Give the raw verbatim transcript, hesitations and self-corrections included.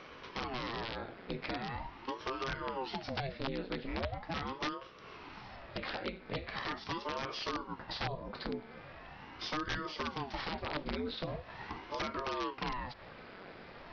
Ik ga vijf uur met je werken. Ik ga, ik, ik ga steeds naar de server. Zo ook toe. Server, server. Ga maar opnieuw zo.